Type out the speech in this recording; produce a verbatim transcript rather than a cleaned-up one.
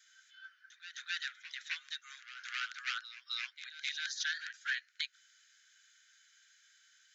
Together, they formed the group The Run, The Run, along with Taylor's childhood friend Nick.